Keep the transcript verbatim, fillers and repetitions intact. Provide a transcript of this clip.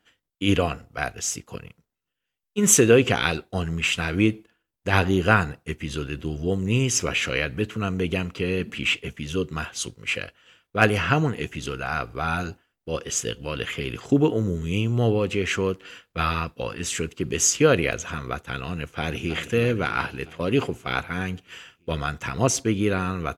ایران بررسی کنیم. این صدایی که الان میشنوید دقیقاً اپیزود دوم نیست و شاید بتونم بگم که پیش اپیزود محسوب میشه، ولی همون اپیزود اول با استقبال خیلی خوب عمومی مواجه شد و باعث شد که بسیاری از هموطنان فرهیخته و اهل تاریخ و فرهنگ با من تماس بگیرن و